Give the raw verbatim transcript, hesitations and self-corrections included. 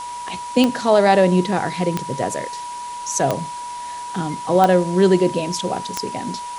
I think Colorado and Utah are heading to the desert. So um, a lot of really good games to watch this weekend.